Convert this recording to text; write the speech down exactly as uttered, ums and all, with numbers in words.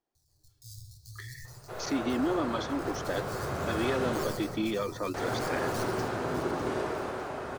Si Gemma va massa a un costat, havia d'empetitir els altres tres.